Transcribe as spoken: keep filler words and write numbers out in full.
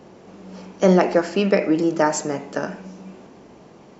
and like your feedback really does matter.